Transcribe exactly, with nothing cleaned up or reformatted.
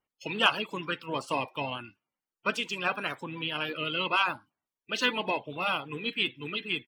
ผมอยากให้คุณไปตรวจสอบก่อนว่าจริงๆแล้วแผนกคุณมีอะไรเออร์เลอร์บ้างไม่ใช่มาบอกผมว่าหนูไม่ผิดหนูไม่ผิด